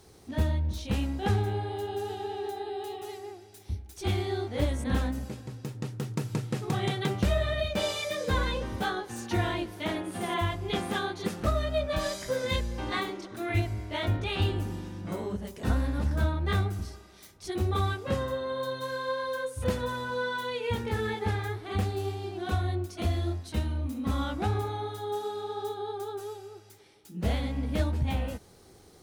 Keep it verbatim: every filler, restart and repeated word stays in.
the chamber till there's none. When I'm drowning in a life of strife and sadness, I'll just put in a clip and grip and aim. Oh, the gun'll come out tomorrow, so you gotta hang on till tomorrow. Then he'll pay.